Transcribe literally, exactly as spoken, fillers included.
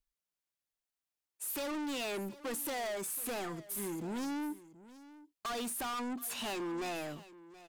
少年不识小子咪，爱上前了。